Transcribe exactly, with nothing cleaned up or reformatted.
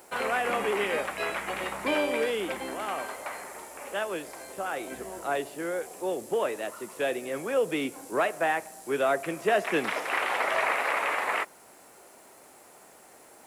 Right over here. Ooh-wee. Wow. That was tight. I sure... Oh, boy, that's exciting. And we'll be right back with our contestants.